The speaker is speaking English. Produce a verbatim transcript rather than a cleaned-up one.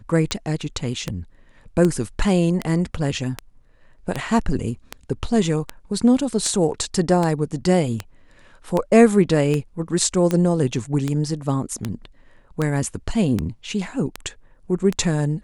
greater agitation, both of pain and pleasure. But happily the pleasure was not of a sort to die with the day, for every day would restore the knowledge of William's advancement, whereas the pain, she hoped, would return